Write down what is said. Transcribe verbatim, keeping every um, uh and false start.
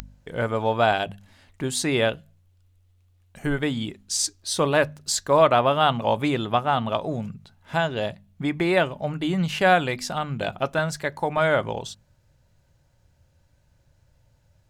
över vår värld. Du ser hur vi så lätt skadar varandra och vill varandra ont. Herre, vi ber om din kärleksande, att den ska komma över oss.